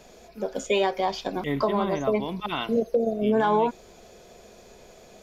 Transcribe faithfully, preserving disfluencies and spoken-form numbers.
lo que sea que haya, ¿no? El Como tema de no la sé, bomba. no sé, una bomba.